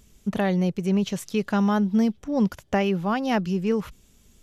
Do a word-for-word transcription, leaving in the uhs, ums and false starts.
Центральный эпидемический командный пункт Тайваня объявил в